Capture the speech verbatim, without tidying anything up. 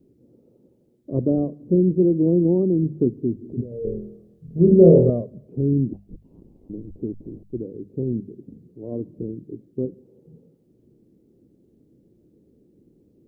about things that are going on in churches today. We know about changes in churches today, changes, a lot of changes. But